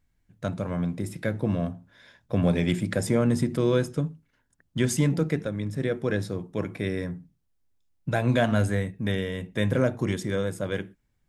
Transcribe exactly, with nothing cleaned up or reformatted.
tanto armamentística como, como de edificaciones y todo esto. Yo siento que también sería por eso, porque dan ganas de, de, te entra la curiosidad de saber